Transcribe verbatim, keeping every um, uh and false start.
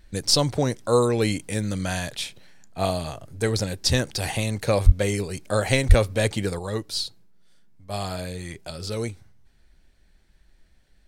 And at some point early in the match, uh, there was an attempt to handcuff Bayley or handcuff Becky to the ropes by uh, Zoe.